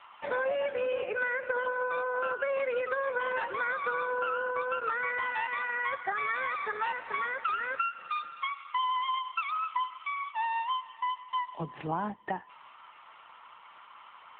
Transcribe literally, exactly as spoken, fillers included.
Od zlata